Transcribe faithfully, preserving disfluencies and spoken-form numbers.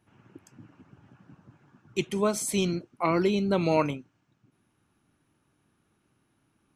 It was seen early in the morning.